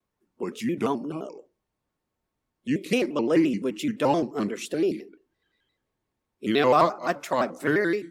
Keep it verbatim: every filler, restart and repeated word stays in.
what you don't know. You can't believe what you don't understand. You know, I, I tried very